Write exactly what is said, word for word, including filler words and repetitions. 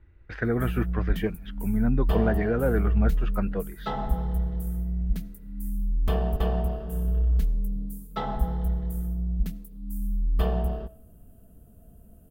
celebran sus procesiones, culminando con la llegada de los maestros cantores.